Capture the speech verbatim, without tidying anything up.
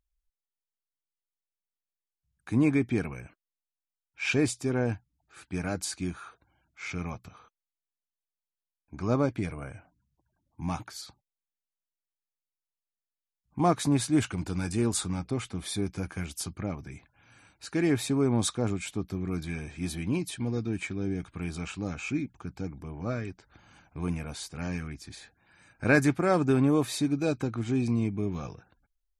Книга первая. Шестеро в пиратских широтах. Глава первая. Макс. Макс не слишком-то надеялся на то, что все это окажется правдой. Скорее всего, ему скажут что-то вроде «Извините, молодой человек, произошла ошибка, так бывает, вы не расстраивайтесь». Ради правды у него всегда так в жизни и бывало.